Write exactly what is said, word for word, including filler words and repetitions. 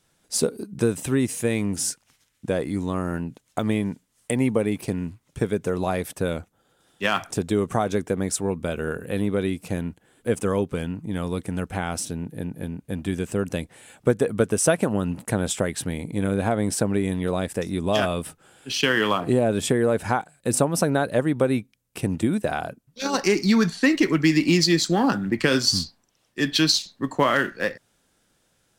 So the three things that you learned, I mean, anybody can pivot their life to yeah. to do a project that makes the world better. Anybody can, if they're open, you know, look in their past and and, and, and do the third thing. But the, but the second one kind of strikes me, you know, having somebody in your life that you love. Yeah. To share your life. Yeah, to share your life. It's almost like not everybody can do that. Well, it, you would think it would be the easiest one because hmm. it just requires,